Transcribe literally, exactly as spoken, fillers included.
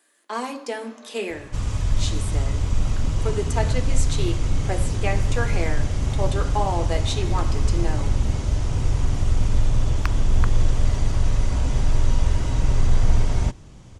"I don't care," she said, for the touch of his cheek pressed against her hair told her all that she wanted to know.